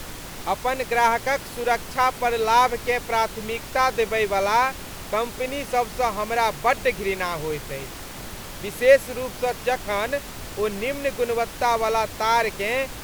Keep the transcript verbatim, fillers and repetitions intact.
अपन ग्राहकक सुरक्षा पर लाभकेँ प्राथमिकता देबयवला कंपनी सबसँ हमरा बड्ड घृणा होइत अछि, विशेष रूपसँ जखन ओ निम्न गुणवत्तावला तारकेँ